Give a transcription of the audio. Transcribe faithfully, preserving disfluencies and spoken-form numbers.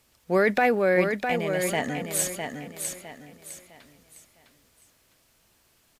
Word by word, word by and word, in a sentence. And in a sentence.